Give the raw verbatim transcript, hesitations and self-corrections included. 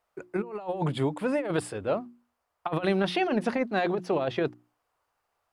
לא להרוג ג'וק, וזה יהיה בסדר, אבל עם נשים אני צריך להתנהג בצורה שהיא